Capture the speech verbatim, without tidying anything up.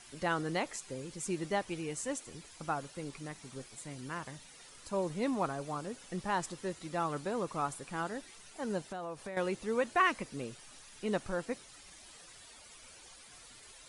Down the next day to see the deputy assistant about a thing connected with the same matter. Told him what I wanted and passed a fifty dollar bill across the counter, and the fellow fairly threw it back at me. In a perfect